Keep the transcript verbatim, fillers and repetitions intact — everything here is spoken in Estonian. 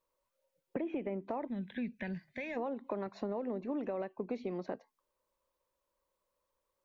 President Arnold Rüütel, teie valdkonnaks on olnud julgeoleku küsimused.